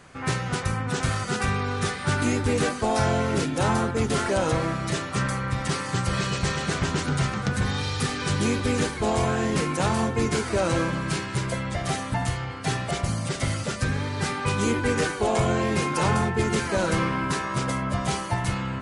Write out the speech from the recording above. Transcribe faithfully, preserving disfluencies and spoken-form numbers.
You be the boy and I'll be the girl. You be the boy and I'll be the girl. You be the boy and I'll be the girl.